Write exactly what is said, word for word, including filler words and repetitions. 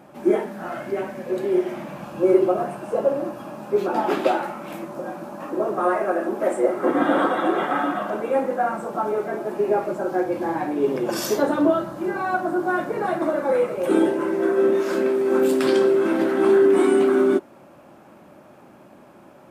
Ya, yang lebih mirip banget siapa nih? Bima juga. Cuma kepalanya rada kempes ya. Mendingan kita langsung panggilkan ketiga peserta kita hari ini. Kita sambut ya peserta kita pada kali ini.